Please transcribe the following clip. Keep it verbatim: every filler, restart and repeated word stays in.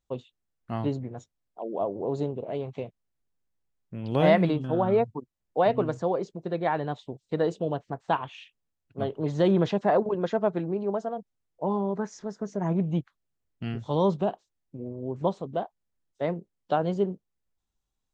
بايثون اه فريسبي مثلا، او او او زنجر ايا كان. والله هيعمل ايه؟ هو آه، هياكل، هو هياكل، مم. بس هو اسمه كده جه على نفسه كده، اسمه ما اتمتعش. ما- مش زي ما شافها اول ما شافها في المنيو مثلا، اه بس بس بس انا هجيب دي مم. وخلاص بقى واتبسط بقى، فاهم؟ بتاع نزل